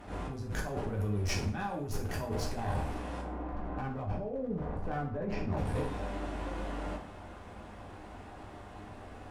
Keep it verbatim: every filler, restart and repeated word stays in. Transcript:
was a cult revolution. Mao was the cult's guy. And the whole foundation of it